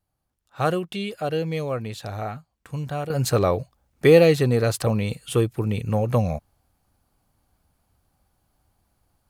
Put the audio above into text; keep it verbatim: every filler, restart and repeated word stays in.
हाड़ौती आरो मेवाड़नि साहा धुंधार ओनसोलाव बे रायजोनि राजथावनि जयपुरनि न' दङ।